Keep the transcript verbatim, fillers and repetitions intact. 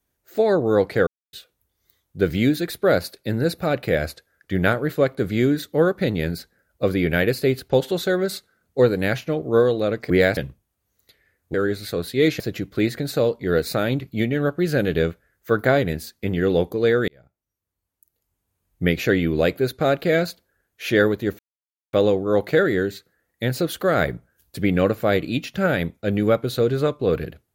For rural carriers, the views expressed in this podcast do not reflect the views or opinions of the United States Postal Service or the National Rural Letter Carriers Association that you please consult your assigned union representative for guidance in your local area. Make sure you like this podcast, share with your fellow rural carriers, and subscribe to be notified each time a new episode is uploaded.